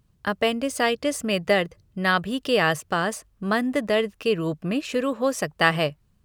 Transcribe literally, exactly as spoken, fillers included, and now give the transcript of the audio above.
Appendicitis में दर्द नाभि के आसपास मंद दर्द के रूप में शुरू हो सकता है।